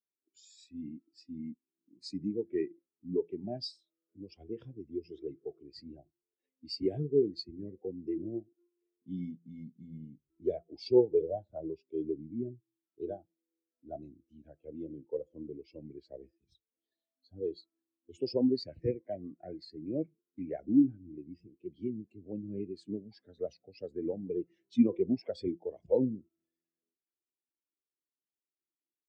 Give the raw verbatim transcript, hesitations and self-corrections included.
si, si, si digo que lo que más nos aleja de Dios es la hipocresía. Y si algo el Señor condenó y, y, y, y acusó, ¿verdad?, a los que lo vivían, era la mentira que había en el corazón de los hombres a veces. ¿Sabes? Estos hombres se acercan al Señor y le adulan y le dicen, qué bien, qué bueno eres, no buscas las cosas del hombre, sino que buscas el corazón.